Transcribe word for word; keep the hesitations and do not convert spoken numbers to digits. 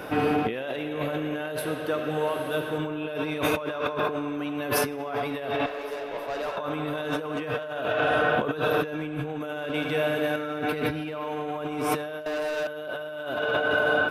يا أيها الناس اتقوا ربكم الذي خلقكم من نفس واحدة وخلق منها زوجها وبث منهما رجالا كثيرا ونساء